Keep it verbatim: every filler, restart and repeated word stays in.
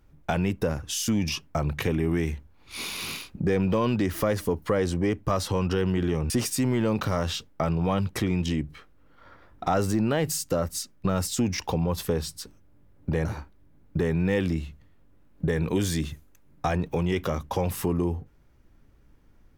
Anita, Suge, and Kelly Ray. Them done they fight for price way past one hundred million, sixty million cash, and one clean Jeep. As the night starts, now Suge come out first, then, then Nelly, then Ozzy, and Onyeka come follow